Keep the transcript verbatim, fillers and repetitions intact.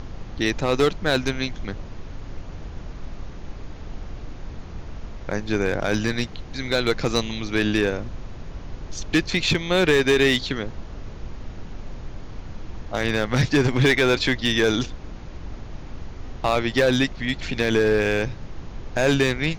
G T A dört mü Elden Ring mi? Bence de ya. Elden Ring bizim galiba kazandığımız belli ya. Split Fiction mı R D R iki mi? Aynen, bence de buraya kadar çok iyi geldi. Abi geldik büyük finale. Elden Ring